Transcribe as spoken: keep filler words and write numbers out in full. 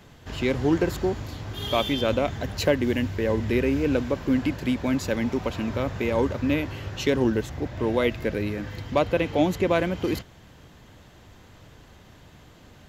Share holders को काफ़ी ज़्यादा अच्छा डिविडेंड पे आउट दे रही है, लगभग तेईस पॉइंट सात दो परसेंट का पे आउट अपने शेयर होल्डर्स को प्रोवाइड कर रही है। बात करें कॉन्स के बारे में तो इस